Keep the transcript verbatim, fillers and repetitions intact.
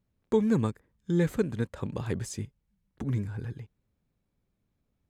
ꯄꯨꯝꯅꯃꯛ ꯂꯦꯞꯍꯟꯗꯨꯅ ꯊꯝꯕ ꯍꯥꯏꯕꯁꯤ ꯄꯨꯛꯅꯤꯡ ꯍꯟꯍꯜꯂꯤ꯫